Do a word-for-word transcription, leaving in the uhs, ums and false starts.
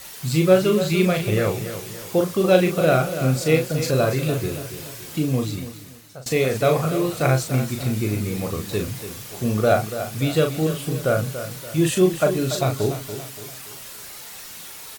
जिबाजौ जि मायथाइयाव पर्तुगालिफोरा मोनसे ओनसोलारि लोगो टिम'जी सासे दावहारु जाहाजनि बिथोनगिरिनि मददजों खुंग्रा बिजापुर सुल्तान युसुफ आदिल शाहखौ